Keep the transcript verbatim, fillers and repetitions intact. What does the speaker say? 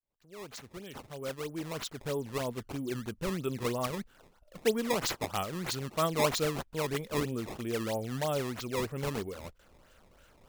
Towards the finish, however, we must have held rather too independent a line, for we lost the hounds and found ourselves plodding aimlessly along miles away from anywhere.